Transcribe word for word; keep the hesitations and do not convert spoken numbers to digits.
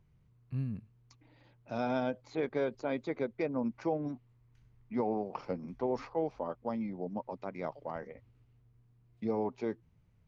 嗯，呃，这个在这个辩论中有很多说法关于我们澳大利亚华人，有这